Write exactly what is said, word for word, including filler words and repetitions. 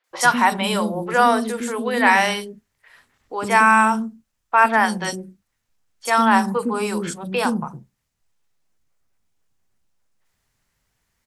好像还没有，我不知道，就是未来国家发展的将来会不会有什么变化？